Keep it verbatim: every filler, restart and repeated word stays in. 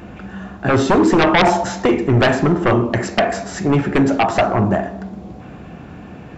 I assume Singapore's state investment firm expects significant upside on that.